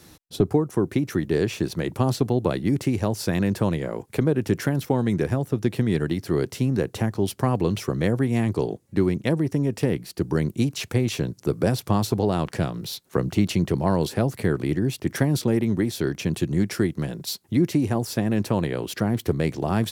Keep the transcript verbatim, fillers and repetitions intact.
Support for Petri Dish is made possible by U T Health San Antonio, committed to transforming the health of the community through a team that tackles problems from every angle, doing everything it takes to bring each patient the best possible outcomes. From teaching tomorrow's healthcare leaders to translating research into new treatments, U T Health San Antonio strives to make lives